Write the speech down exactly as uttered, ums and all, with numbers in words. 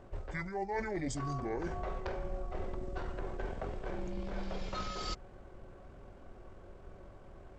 君は何を望むんだい？